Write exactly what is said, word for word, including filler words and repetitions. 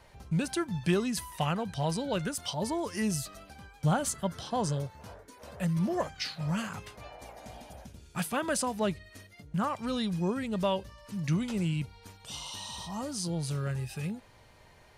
Mister Billy's final puzzle, like this puzzle is less a puzzle and more a trap. I find myself like not really worrying about doing any puzzles or anything.